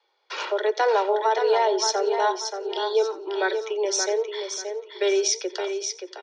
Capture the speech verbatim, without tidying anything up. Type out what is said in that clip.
Horretan lagungarria izan da Guillem Martinezen bereizketa.